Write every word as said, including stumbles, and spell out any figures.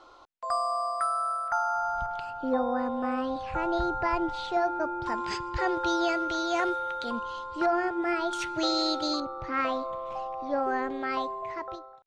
You're my honey bun, sugar plum, pumpy umby umpkin. You're my sweetie pie. You're my cuppy.